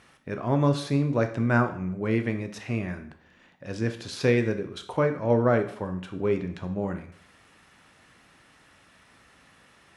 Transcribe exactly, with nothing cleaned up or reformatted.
It almost seemed like the mountain waving its hand, as if to say that it was quite all right for him to wait until morning.